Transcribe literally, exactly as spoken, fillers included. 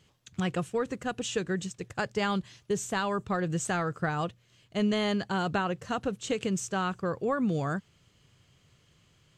like a fourth a cup of sugar just to cut down the sour part of the sauerkraut, and then uh, about a cup of chicken stock or, or more.